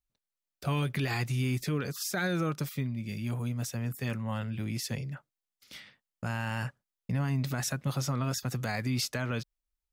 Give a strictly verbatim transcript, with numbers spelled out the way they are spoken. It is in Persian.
تا گلادیاتور، صد هزار تا فیلم دیگه، یه هوی مثلا این تلمان لوئیس و اینا. و اینا من این وسط می‌خواستم حالا قسمت بعدی بیشتر راجع